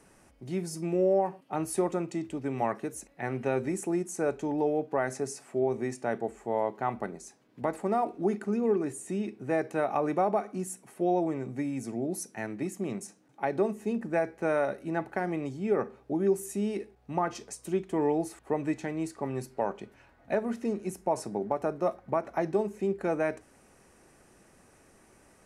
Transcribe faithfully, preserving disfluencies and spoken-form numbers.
gives more uncertainty to the markets, and uh, this leads uh, to lower prices for this type of uh, companies. But for now, we clearly see that uh, Alibaba is following these rules, and this means I don't think that uh, in upcoming year we will see much stricter rules from the Chinese Communist Party. Everything is possible, but I, do, but I don't think uh, that